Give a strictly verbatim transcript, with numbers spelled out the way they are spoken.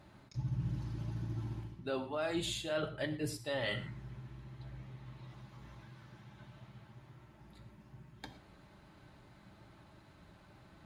The wise shall understand.